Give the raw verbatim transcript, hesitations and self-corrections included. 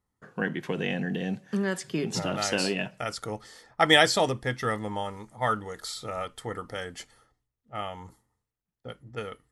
right before they entered in. That's cute and stuff. Oh, nice. So yeah, that's cool. I mean, I saw the picture of him on Hardwick's uh, Twitter page. Um, the, the